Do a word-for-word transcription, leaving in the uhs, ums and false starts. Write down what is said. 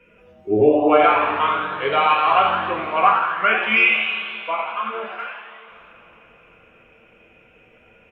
وهو يرحم. إذا أردتم رحمتي فارحموا.